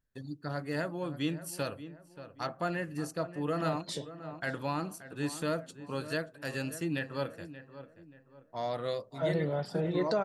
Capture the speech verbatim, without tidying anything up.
जिन्हें कहा गया है वो विंड सर्व। आर्पानेट जिसका पूरा नाम अच्छा। Advance research project agency network है। और ये अरे वाह नेटवर्क सर, ये तो यूरोप